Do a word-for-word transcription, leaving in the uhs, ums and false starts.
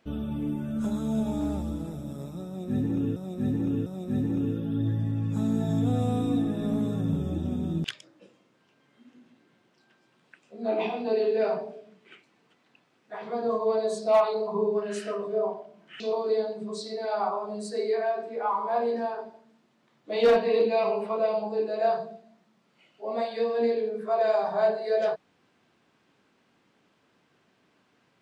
إن الحمد لله نحمده ونستعينه ونستغفره من شرور أنفسنا ومن سيئات أعمالنا من يهده الله فلا مضل له ومن يضلل فلا هادي له